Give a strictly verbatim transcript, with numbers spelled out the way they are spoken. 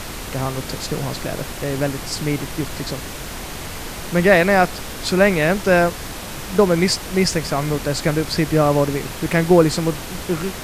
ska han nog sno hans kläder. Det är väldigt smidigt gjort liksom. Men grejen är att så länge inte de är mis- misstänksamma mot dig så kan du i princip göra vad du vill. Du kan gå liksom och